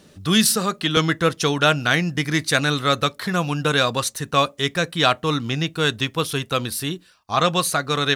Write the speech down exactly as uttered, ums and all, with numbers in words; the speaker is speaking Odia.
ଦୁଇଶହ କିଲୋମିଟର ଚଉଡ଼ା ନାଇନ୍ ଡିଗ୍ରୀ ଚ୍ୟାନେଲର ଦକ୍ଷିଣ ମୁଣ୍ଡରେ ଅବସ୍ଥିତ ଏକାକୀ ଆଟୋଲ୍ ମିନିକୟ ଦ୍ୱୀପ ସହିତ ମିଶି ଆରବ ସାଗରରେ